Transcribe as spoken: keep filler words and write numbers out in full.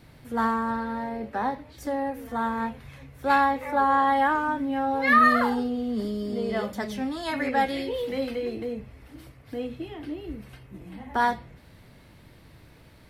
Fly, butterfly, fly, fly on your knee. Touch your knee, everybody. Knee, knee, knee. Knee here, knee. But